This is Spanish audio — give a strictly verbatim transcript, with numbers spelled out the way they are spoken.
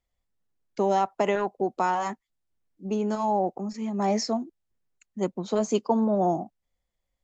toda preocupada. Vino, ¿cómo se llama eso? Se puso así como,